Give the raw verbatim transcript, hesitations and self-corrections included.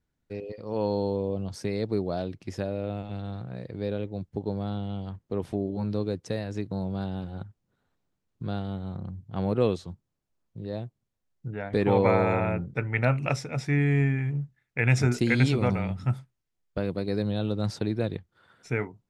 Eh, o no sé, pues igual quizá eh, ver algo un poco más profundo, ¿cachai? Así como más, más amoroso, ¿ya? Ya, como Pero para terminar as- así en ese, en sí, ese tono. para que terminarlo tan solitario. Sí,